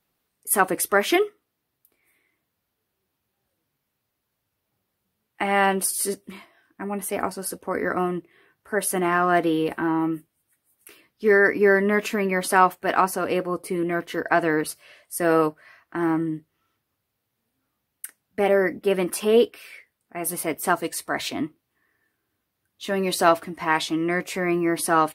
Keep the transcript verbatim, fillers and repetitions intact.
self-expression and I want to say also support your own personality. Um, you're, you're nurturing yourself, but also able to nurture others. So, um, better give and take, as I said, self-expression, showing yourself compassion, nurturing yourself,